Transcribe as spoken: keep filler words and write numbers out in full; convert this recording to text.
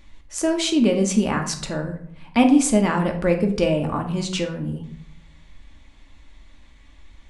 So she did as he asked her, and he set out at break of day on his journey.